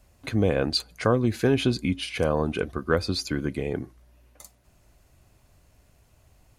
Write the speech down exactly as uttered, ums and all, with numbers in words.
Commands, Charlie finishes each challenge and progresses through the game.